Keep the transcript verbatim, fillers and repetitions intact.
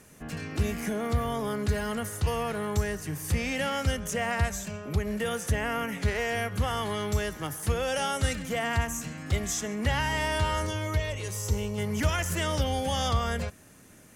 We could roll on down to Florida with your feet on the dash. Windows down, hair blowing with my foot on the gas. And Shania on the radio singing, you're still the one.